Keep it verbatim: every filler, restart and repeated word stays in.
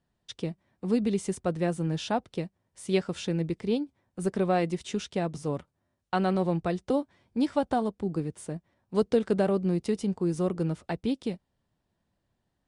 выбились из подвязанной шапки, съехавшей на бекрень, закрывая девчушке обзор. А на новом пальто не хватало пуговицы, вот только дородную тетеньку из органов опеки